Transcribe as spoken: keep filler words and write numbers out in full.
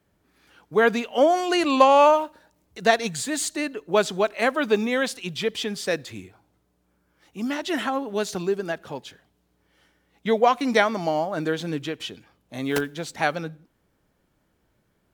where the only law that existed was whatever the nearest Egyptian said to you. Imagine how it was to live in that culture. You're walking down the mall and there's an Egyptian, and you're just having a